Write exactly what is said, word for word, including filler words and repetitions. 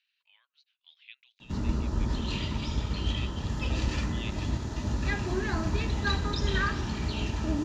Arms, I'll handle those.